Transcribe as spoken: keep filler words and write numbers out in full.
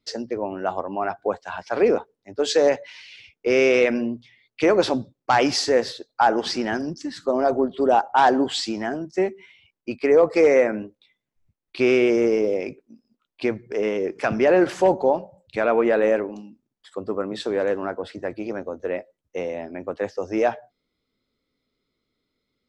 con las hormonas puestas hasta arriba. Entonces, eh, creo que son países alucinantes, con una cultura alucinante, y creo que, que, que eh, cambiar el foco, que ahora voy a leer, un, con tu permiso, voy a leer una cosita aquí que me encontré, eh, me encontré estos días.